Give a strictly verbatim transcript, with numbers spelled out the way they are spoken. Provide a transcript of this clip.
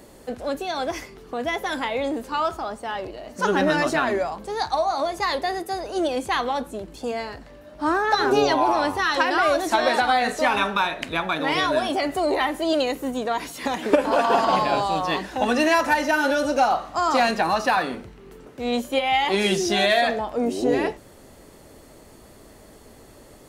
我记得我在我在上海日子超少下雨的，上海没有下雨哦，就是偶尔会下雨，但是这是一年下不到几天啊，冬天也不怎么下雨。然后我就台北大概下两百两百多天。没有，我以前住原来是一年四季都在下雨。四季。我们今天要开箱的就是这个，既然讲到下雨，雨鞋。雨鞋。什么雨鞋？